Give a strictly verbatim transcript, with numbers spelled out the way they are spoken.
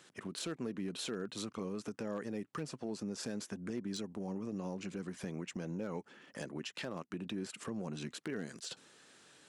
It would certainly be absurd to suppose that there are innate principles in the sense that babies are born with a knowledge of everything which men know, and which cannot be deduced from what is experienced.